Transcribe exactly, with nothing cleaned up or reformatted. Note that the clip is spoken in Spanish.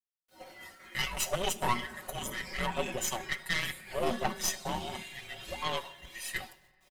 Y los Juegos Paralímpicos de Invierno Mozambique no ha participado en ninguna edición.